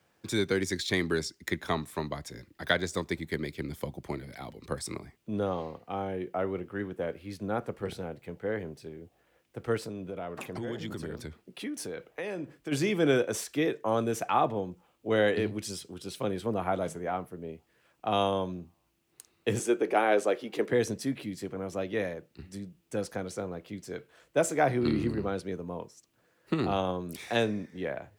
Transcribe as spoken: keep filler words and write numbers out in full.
to the thirty-six Chambers could come from Baten. Like, I just don't think you can make him the focal point of the album, personally. No, I, I would agree with that. He's not the person I'd compare him to. The person that I would compare Who would you him compare to, him to? Q-Tip. And there's even a, a skit on this album where it, mm-hmm. which is which is funny. It's one of the highlights of the album for me. Um, is that the guy is like, he compares him to Q-Tip, and I was like, yeah, dude does kind of sound like Q-Tip. That's the guy who mm. he reminds me of the most. Hmm. Um, and yeah,